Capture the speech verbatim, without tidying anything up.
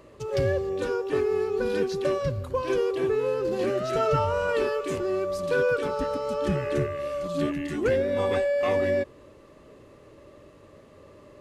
The village, the quiet village, the lion sleeps tonight.